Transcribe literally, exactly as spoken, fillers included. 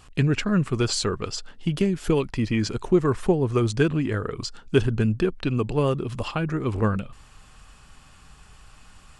In return for this service, he gave Philoctetes a quiver full of those deadly arrows that had been dipped in the blood of the Hydra of Lerna.